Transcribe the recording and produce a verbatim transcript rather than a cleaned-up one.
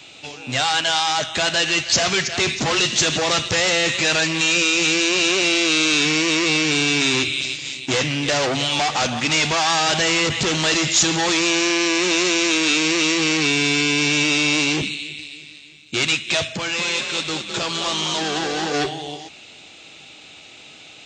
ഞാൻ ആ കതക് ചവിട്ടി പൊളിച്ച് പുറത്തേക്ക് ഇറങ്ങി. എന്റെ ഉമ്മ അഗ്നിബാധയേറ്റ് മരിച്ചുപോയി. എനിക്കപ്പോഴേക്ക് ദുഃഖം വന്നു.